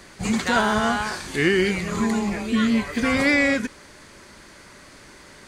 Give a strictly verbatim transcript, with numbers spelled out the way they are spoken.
en un mi crede.